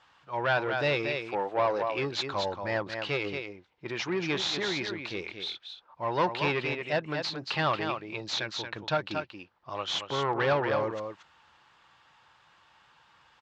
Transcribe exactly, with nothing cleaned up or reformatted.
or rather they, for while it is called Mammoth Cave, it is really a series of caves, are located in Edmonson County in central Kentucky on a spur railroad